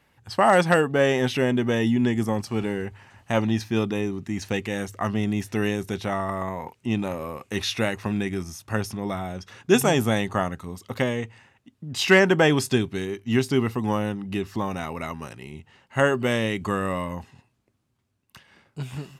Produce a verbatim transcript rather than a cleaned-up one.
As far as Hurt Bay and Stranded Bay, you niggas on Twitter having these field days with these fake ass, I mean, these threads that y'all, you know, extract from niggas' personal lives. This ain't Zane Chronicles, okay? Stranded Bay was stupid. You're stupid for going to get flown out without money. Hurt Bay, girl.